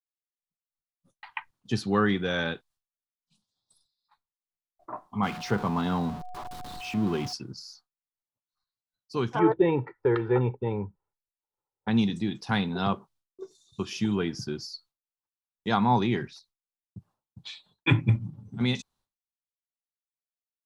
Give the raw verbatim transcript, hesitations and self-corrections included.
just worry that I might trip on my own shoelaces. So if you think there's anything I need to do to tighten up those shoelaces, yeah, I'm all ears. I mean,